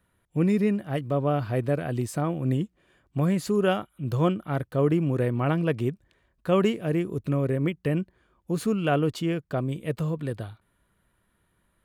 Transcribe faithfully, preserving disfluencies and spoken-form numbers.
ᱩᱱᱤᱨᱤᱱ ᱟᱡ ᱵᱟᱵᱟ ᱦᱟᱭᱫᱟᱨ ᱟᱞᱤ ᱥᱟᱣ ᱩᱱᱤ ᱢᱚᱦᱤᱥᱩᱨ ᱟᱜ ᱫᱷᱚᱱ ᱟᱨ ᱠᱟᱹᱣᱰᱤ ᱢᱩᱨᱟᱹᱭ ᱢᱟᱲᱟᱝ ᱞᱟᱹᱜᱤᱫ ᱠᱟᱹᱣᱰᱤ ᱟᱹᱨᱤ ᱩᱛᱱᱟᱹᱣ ᱨᱮ ᱢᱤᱫᱴᱮᱱ ᱩᱥᱩᱞ ᱞᱟᱞᱚᱪᱤᱭᱟᱹ ᱠᱟᱹᱢᱤᱭ ᱮᱛᱚᱦᱚᱵ ᱞᱮᱫᱟ ᱾